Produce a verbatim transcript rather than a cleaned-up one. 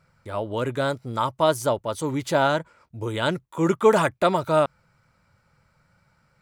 ह्या वर्गांत नापास जावपाचो विचार भंयान कडकड हाडटा म्हाका.